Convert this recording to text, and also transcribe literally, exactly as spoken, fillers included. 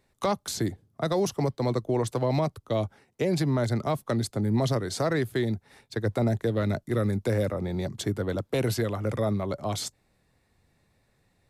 Kaksi aika uskomattomalta kuulostavaa matkaa ensimmäisen Afganistanin Mazar-i-Sharifiin sekä tänä keväänä Iranin Teheranin ja siitä vielä Persialahden rannalle asti.